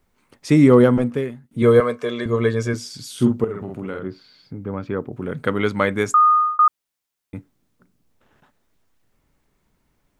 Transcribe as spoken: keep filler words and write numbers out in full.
Sí, y obviamente, y obviamente el League of Legends es súper popular, es demasiado popular. En cambio, el Smite es...